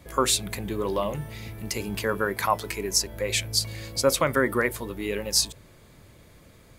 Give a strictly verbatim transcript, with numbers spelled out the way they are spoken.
person can do it alone in taking care of very complicated sick patients. So that's why I'm very grateful to be at an institution